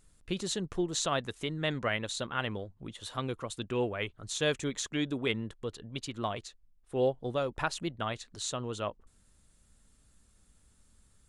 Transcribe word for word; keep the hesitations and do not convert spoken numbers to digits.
Peterson pulled aside the thin membrane of some animal which was hung across the doorway and served to exclude the wind but admitted light, for, although past midnight, the sun was up.